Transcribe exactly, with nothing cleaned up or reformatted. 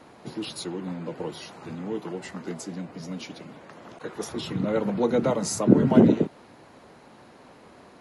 услышать сегодня на допросе, что для него это, в общем-то, инцидент незначительный. Как вы слышали, наверное, благодарность самой Марии.